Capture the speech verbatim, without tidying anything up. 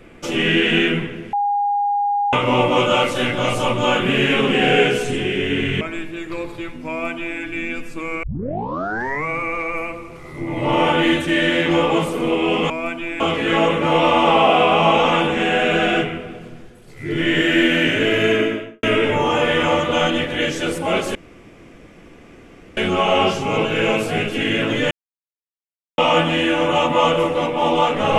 Хвалите Господем, Пане лица. Хвалите Его Господа, Пане Иордане. Ты, Его Иордане, креща спаси наш, вот и осветил Иорданию, раба духа полагал.